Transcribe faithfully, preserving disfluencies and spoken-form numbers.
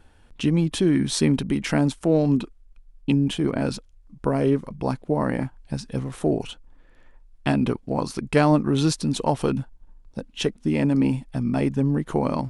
Jimmy, too, seemed to be transformed into as brave a black warrior as ever fought, and it was the gallant resistance offered that checked the enemy and made them recoil.